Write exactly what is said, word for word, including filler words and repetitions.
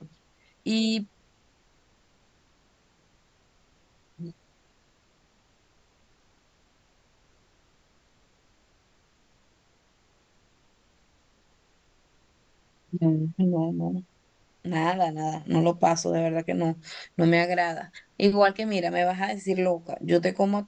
Y no, no, no. Nada, nada, no lo paso, de verdad que no, no me agrada. Igual que mira, me vas a decir loca, yo te como